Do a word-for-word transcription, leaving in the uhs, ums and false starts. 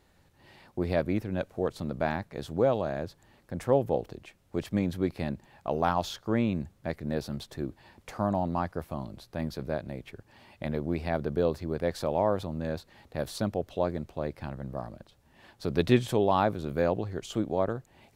We have Ethernet ports on the back as well as control voltage, which means we can allow screen mechanisms to turn on microphones, things of that nature. And we have the ability with X L Rs on this to have simple plug-and-play kind of environments. So the Digital Live is available here at Sweetwater.